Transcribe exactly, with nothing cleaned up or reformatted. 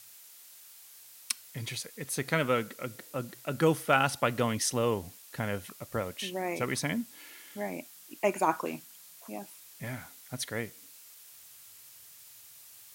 Interesting. It's a kind of a, a, a, a go fast by going slow kind of approach. Right. Is that what you're saying? Right. Exactly. Yes. Yeah, that's great.